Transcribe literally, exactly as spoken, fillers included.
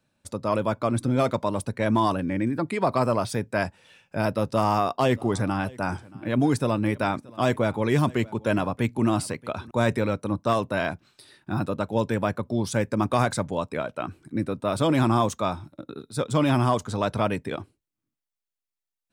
tota, oli vaikka onnistunut jalkapallosta tekemään maalin, niin, niin niitä on kiva katsella sitten ää, tota, aikuisena että, ja muistella niitä aikoja, kun oli ihan pikku tenävä, pikku nassikka, kun äiti oli ottanut talteen, ää, tota, kun oltiin vaikka kuusi, seitsemän, kahdeksan-vuotiaita, niin tota, se on ihan hauska, se, se on ihan hauska sellainen traditio.